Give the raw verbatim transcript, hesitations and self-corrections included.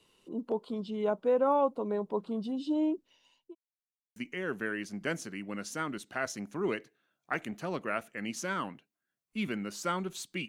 um pouquinho de Aperol, tomei um pouquinho de gin. The air varies in density when a sound is passing through it. I can telegraph any sound, even the sound of speech.